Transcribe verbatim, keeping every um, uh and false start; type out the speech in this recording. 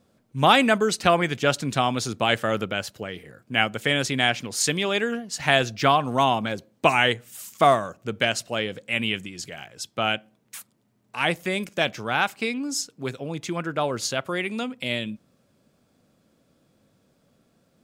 My numbers tell me that Justin Thomas is by far the best play here. Now, the Fantasy National Simulator has Jon Rahm as by far the best play of any of these guys. But I think that DraftKings, with only two hundred dollars separating them, and